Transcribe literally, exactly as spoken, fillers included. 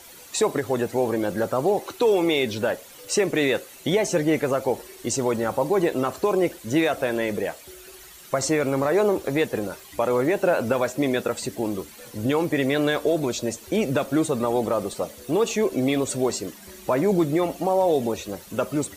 Все приходит вовремя для того, кто умеет ждать. Всем привет, я Сергей Казаков, и сегодня о погоде на вторник, девятое ноября. По северным районам ветрено, порывы ветра до восьми метров в секунду. Днем переменная облачность и до плюс одного градуса, ночью минус восемь. По югу днем малооблачно, до плюс